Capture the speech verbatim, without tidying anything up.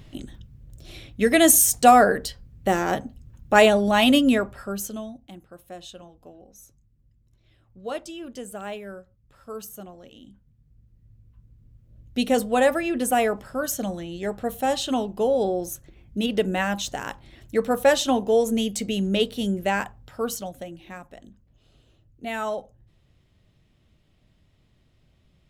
You're going to start that by aligning your personal and professional goals. What do you desire personally? Because whatever you desire personally, your professional goals need to match that. Your professional goals need to be making that personal thing happen. Now,